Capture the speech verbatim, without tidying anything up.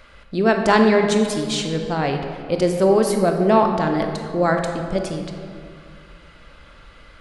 "You have done your duty," she replied. "It is those who have not done it who are to be pitied."